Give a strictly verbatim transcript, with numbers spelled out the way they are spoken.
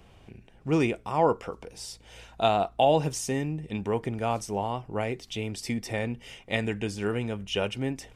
really our purpose. Uh, all have sinned and broken God's law, right? James two ten, and they're deserving of judgment.